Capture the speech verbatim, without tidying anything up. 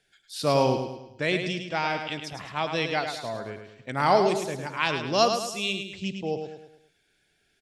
So they deep dive into how they got started. And I always say that I love seeing people